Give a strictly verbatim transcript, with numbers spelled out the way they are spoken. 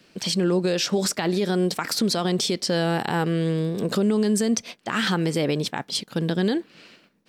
technologisch hochskalierend, wachstumsorientierte ähm, Gründungen sind. Da haben wir sehr wenig weibliche Gründerinnen.